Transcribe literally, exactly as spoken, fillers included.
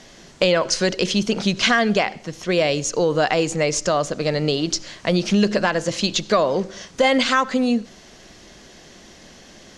in Oxford if you think you can get the three A's or the A's and A stars that we're going to need, and you can look at that as a future goal, then how can you